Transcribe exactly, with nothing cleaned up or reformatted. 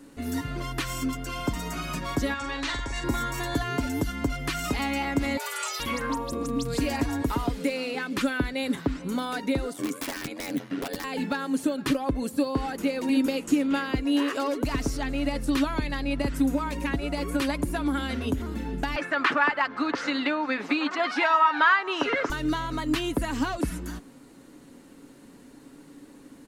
Jamming out in mama life. A M L. Yeah, all day I'm grinding. More deals we signing. Wallahi, vamos on trouble. So all day we making money. Oh gosh, I needed to learn. I needed to work. I needed to lick some honey. Buy some Prada, Gucci, Louis V, Giorgio Armani. My mama needs a house.